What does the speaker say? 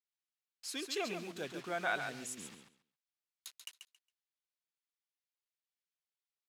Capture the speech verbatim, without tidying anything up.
Sun ce mu huta duk ranar Alhamis ne.